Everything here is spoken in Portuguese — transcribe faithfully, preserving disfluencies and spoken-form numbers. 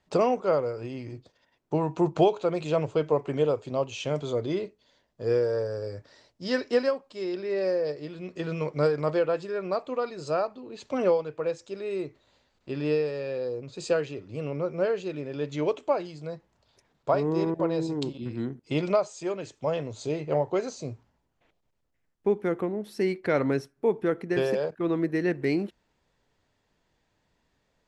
Então, cara, e por, por pouco também que já não foi para a primeira final de Champions ali. É, E ele, ele é o quê? Ele é. Ele, ele, não- na, na verdade, ele é naturalizado espanhol, né? Parece que ele, ele é. Não sei se é argelino, não não é argelino, ele é de outro país, né? O pai dele parece Hum, que. uhum. Ele nasceu na Espanha, não sei. É uma coisa assim. Pô, pior que eu não sei, cara, mas, pô, pior que deve ser, É. porque o nome dele é bem.